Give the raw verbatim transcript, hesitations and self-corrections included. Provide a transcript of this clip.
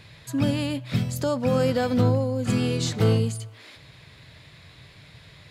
Ми з тобою давно зійшлись.